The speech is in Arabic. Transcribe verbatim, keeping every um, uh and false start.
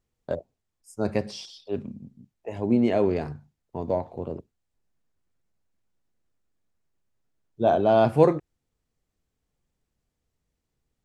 آه، بس ما كانتش تهويني قوي يعني موضوع الكورة ده. لا لا فرجة.